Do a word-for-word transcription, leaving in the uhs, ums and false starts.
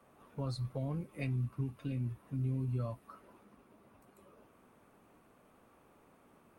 was born in Brooklyn, New York.